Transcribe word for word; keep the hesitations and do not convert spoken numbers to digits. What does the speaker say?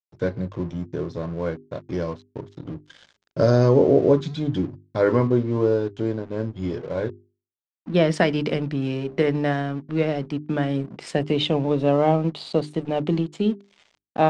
technical details on what exactly I was supposed to do. Uh, what, what, what did you do? I remember you were doing an M B A, right? Yes, I did M B A. Then um, where I did my dissertation was around sustainability.